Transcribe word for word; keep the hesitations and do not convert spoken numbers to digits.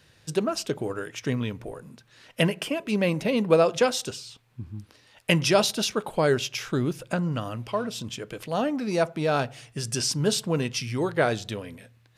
Is domestic order extremely important? And it can't be maintained without justice. Mm-hmm. And justice requires truth and nonpartisanship. If lying to the F B I is dismissed when it's your guys doing it,